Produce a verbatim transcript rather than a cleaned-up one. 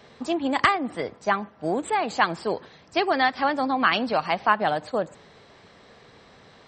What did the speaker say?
金平的案子将不再上诉。结果呢，台湾总统马英九还发表了措辞。